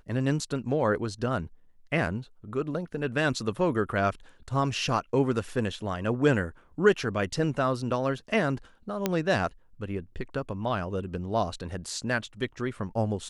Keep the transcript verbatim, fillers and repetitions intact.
In an instant more it was done, and, a good length in advance of the Foger craft, Tom shot over the finish line, a winner, richer by ten thousand dollars, and, not only that, but he had picked up a mile that had been lost and had snatched victory from almost